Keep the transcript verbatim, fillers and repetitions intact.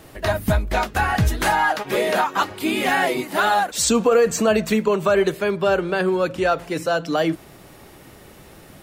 FM का bachelor मेरा अक्की है इधर। Super hits ninety three point five FM पर मैं हूँ अक्की आपके साथ लाइव।